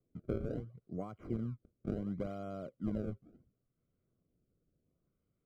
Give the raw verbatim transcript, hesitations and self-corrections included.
watching, and, uh, you know,